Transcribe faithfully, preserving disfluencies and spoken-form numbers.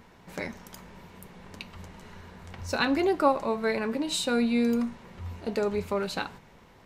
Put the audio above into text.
So I'm gonna go over and I'm gonna show you Adobe Photoshop.